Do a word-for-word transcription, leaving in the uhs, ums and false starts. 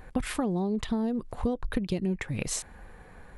but for a long time, Quilp could get no trace.